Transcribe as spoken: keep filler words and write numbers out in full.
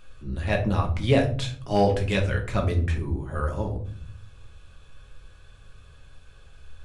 had not yet altogether come into her own.